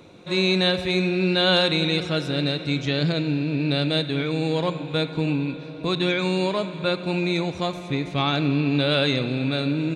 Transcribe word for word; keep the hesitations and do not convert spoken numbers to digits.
الذين في النار لخزنة جهنم ادعوا ربكم ادعوا ربكم يخفف عنا يوما